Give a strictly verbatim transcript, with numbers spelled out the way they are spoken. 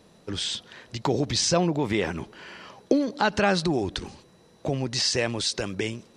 de corrupção no governo, um atrás do outro, como dissemos também